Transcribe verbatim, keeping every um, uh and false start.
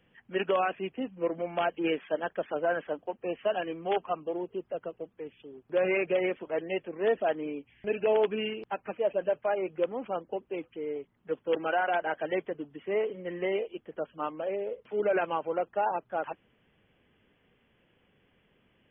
mirga waasiitiif mormummaa dhiyeessan akka fasana san qopheessan ani immoo kan baruutitti akka qopheessu gahee gahee fudhannee turreef ani mirga wabii akka si'a sadaffaa eeggamuuf an qopheeche Doktor Maraaraadhaa kaleecha dubbisee innillee itti tasmaamma'ee fuula lamaaf olakkaa akka